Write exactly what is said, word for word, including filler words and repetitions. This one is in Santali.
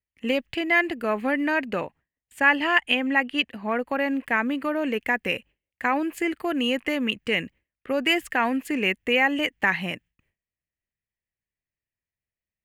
ᱞᱮᱯᱷᱴᱮᱱᱟᱱᱴ ᱜᱚᱵᱷᱚᱨᱱᱚᱨ ᱫᱚ ᱥᱟᱞᱦᱟ ᱮᱢ ᱞᱟᱹᱜᱤᱫ ᱦᱚᱲ ᱠᱚᱨᱮᱱ ᱠᱟᱹᱢᱤᱜᱚᱲᱚ ᱞᱮᱠᱟᱛᱮ ᱠᱟᱣᱩᱱᱥᱤᱞ ᱠᱚ ᱱᱤᱭᱟᱹᱛᱮ ᱢᱤᱫᱴᱟᱝ ᱯᱨᱚᱫᱮᱥ ᱠᱟᱣᱩᱱᱥᱤᱞᱼᱮ ᱛᱮᱭᱟᱨ ᱞᱮᱫ ᱛᱟᱦᱮᱸᱫ ᱾